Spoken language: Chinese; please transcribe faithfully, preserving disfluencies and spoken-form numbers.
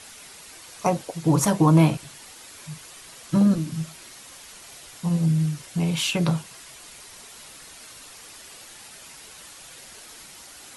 在国在国内。嗯嗯，没事的。